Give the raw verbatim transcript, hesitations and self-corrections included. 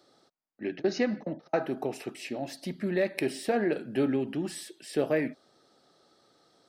Le deuxième contrat de construction stipulait que seule de l'eau douce serait utilisée.